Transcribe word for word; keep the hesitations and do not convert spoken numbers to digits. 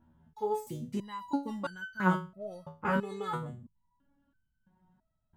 Kọfị dị n'akụkụ mgbanaka abụọ anụnụ ahụ.